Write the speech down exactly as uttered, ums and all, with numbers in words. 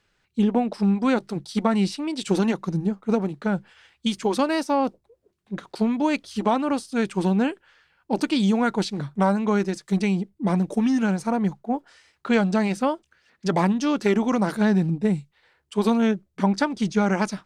일본 군부의 어떤 기반이 식민지 조선이었거든요. 그러다 보니까 이 조선에서 그러니까 군부의 기반으로서의 조선을 어떻게 이용할 것인가라는 거에 대해서 굉장히 많은 고민을 하는 사람이었고, 그 연장에서 이제 만주 대륙으로 나가야 되는데 조선을 병참 기지화를 하자.